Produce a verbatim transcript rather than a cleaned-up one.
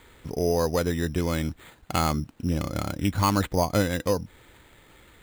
or whether you're doing um, you know uh, e-commerce blog or, or